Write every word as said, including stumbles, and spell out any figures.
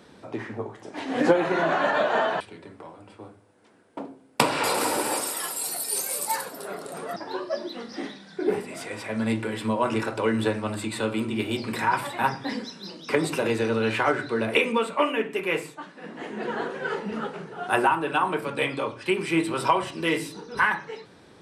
op de hoogte. Ik steek den Bauern vor. Das soll man nicht böse, mal ordentlicher Dolm sein, wenn er sich so eine windige Hitten kauft. Ha? Künstler ist er oder ein Schauspieler, irgendwas Unnötiges. Allein der Name von dem da, Stiefschütz, was hast denn das? Ha?